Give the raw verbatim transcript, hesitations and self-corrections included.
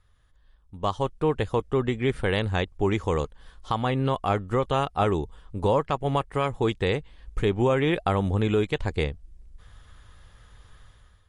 বাসত্তৰ তেসত্তৰ ডিগ্ৰী ফেৰেনহাইট পৰিসৰত সামান্য আৰ্দ্ৰতা আৰু গড় তাপমাত্ৰাৰ সৈতে ফেব্ৰুৱাৰীৰ আৰম্ভণিলৈকে থাকে।